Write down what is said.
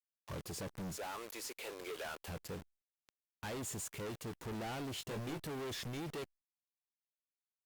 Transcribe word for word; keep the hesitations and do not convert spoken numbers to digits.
Heute sagten Samen, die sie kennengelernt hatte. Eiseskälte, Polarlichter, Meteor, Schneedecken.